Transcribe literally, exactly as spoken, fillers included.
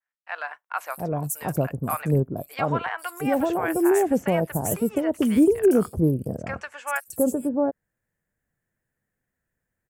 Eller asiatisk Eller, mat, asiatisk mat, ja, nudlar. Jag håller ändå med jag försvaret ändå här. Försvaret här. För säg att det blir ett krig nu då. Ska inte försvaret... Ska inte försvaret...